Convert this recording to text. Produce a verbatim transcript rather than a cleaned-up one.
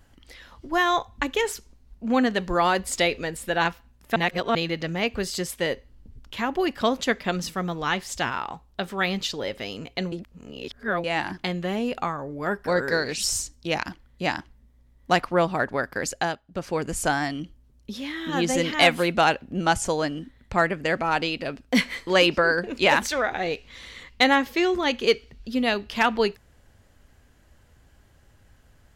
Well, I guess one of the broad statements that I felt I needed to make was just that cowboy culture comes from a lifestyle of ranch living, and yeah, and they are workers. Workers, yeah, yeah, like real hard workers, up before the sun. Yeah, using have... every bo- muscle and part of their body to labor. Yeah, that's right. And I feel like it, you know, cowboy